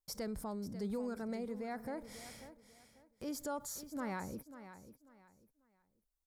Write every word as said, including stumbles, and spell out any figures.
stem van de jongere medewerker, is dat, nou ja, ik,